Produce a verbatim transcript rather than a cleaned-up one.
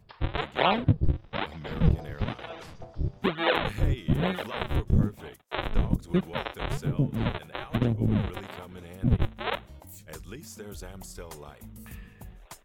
American Airlines. Hey, if life were perfect, dogs would walk themselves, and algebra would really come in handy. At least there's Amstel Light.